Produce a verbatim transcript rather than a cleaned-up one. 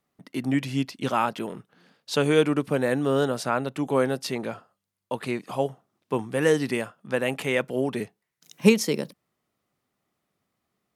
et nyt hit i radioen, så hører du det på en anden måde end os andre. Du går ind og tænker, okay, hov, bum, hvad lavede de der? Hvordan kan jeg bruge det? Helt sikkert.